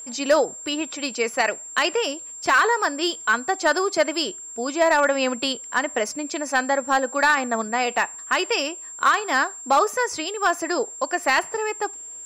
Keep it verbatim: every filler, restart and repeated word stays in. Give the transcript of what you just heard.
లో పీహెచ్డీ చేశారు. అయితే చాలా మంది అంత చదువు చదివి పూజారి అవడం ఏమిటి అని ప్రశ్నించిన సందర్భాలు కూడా ఆయన ఉన్నాయట. అయితే ఆయన బహుశా శ్రీనివాసుడు ఒక శాస్త్రవేత్త